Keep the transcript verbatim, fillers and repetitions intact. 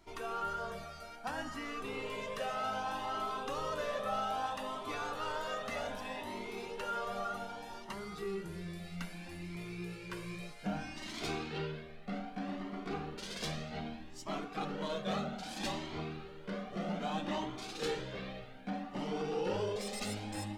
Angelita, volevamo chiamarti Angelita, Angelita. Sbarcammo ad Anzio una notte, oh, oh.